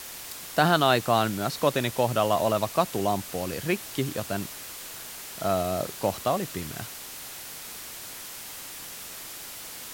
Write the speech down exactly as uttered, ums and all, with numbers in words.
Tähän aikaan myös kotini kohdalla oleva katulamppu oli rikki, joten öö, kohta oli pimeä.